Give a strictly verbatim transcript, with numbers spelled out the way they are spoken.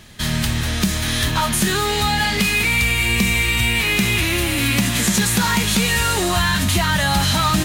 I'll do what I need, 'cause just like you, I've got a hunger.